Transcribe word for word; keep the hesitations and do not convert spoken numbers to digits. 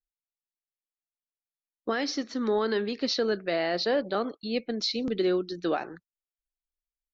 Woansdeitemoarn in wike sil it wêze, dan iepent syn bedriuw de doarren.